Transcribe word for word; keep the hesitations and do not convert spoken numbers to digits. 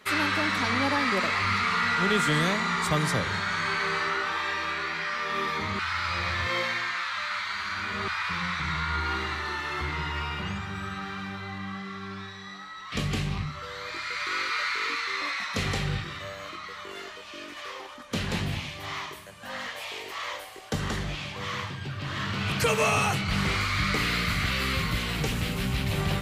그만큼 강렬한 노래. 문희중의 전설. Come on!